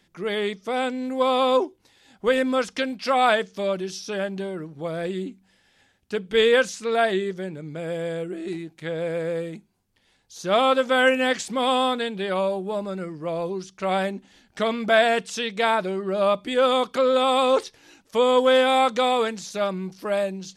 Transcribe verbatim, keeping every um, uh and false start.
Grief and woe, we must contrive for to send her away to be a slave in America. So the very next morning the old woman arose, crying, "Come, Betsy, gather up your clothes, for we are going some friends